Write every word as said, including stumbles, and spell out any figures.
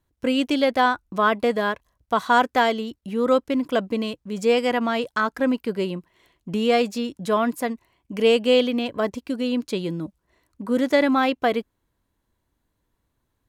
പ്രീതിലത Waddedar Pahartali European ക്ലബ്ബിനെ വിജയകരമായി ആക്രമിക്കുകയും DIG Johnson ഗ്രേഗേലിനെ വധിക്കുകയും ചെയ്യുന്നു, ഗുരുതരമായി പരുക്കേറ്റ.